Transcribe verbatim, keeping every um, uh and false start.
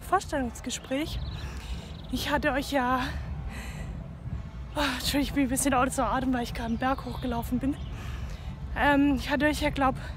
Vorstellungsgespräch. Ich hatte euch ja... Oh, Entschuldigung, ich bin ein bisschen außer Atem, weil ich gerade einen Berg hochgelaufen bin. Ähm, ich hatte euch ja, glaube